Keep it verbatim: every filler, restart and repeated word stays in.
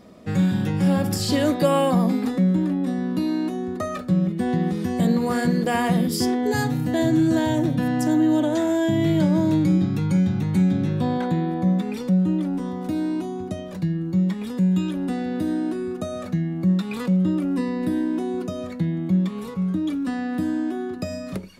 After she'll go, and when there's nothing left, tell me what I own.